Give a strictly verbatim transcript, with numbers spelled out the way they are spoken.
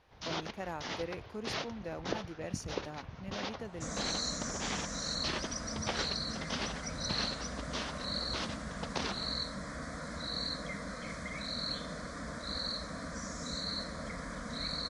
Ogni carattere corrisponde a una diversa età nella vita del mondo.